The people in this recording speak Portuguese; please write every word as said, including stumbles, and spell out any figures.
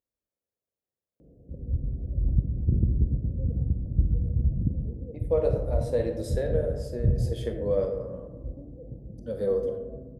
E fora a série do Senna, você você chegou a, a ver outra?